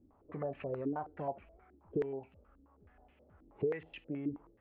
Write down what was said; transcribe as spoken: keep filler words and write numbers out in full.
to my laptop to H P